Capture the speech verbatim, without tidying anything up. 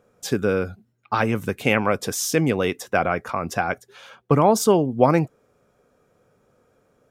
to the eye of the camera to simulate that eye contact, but also wanting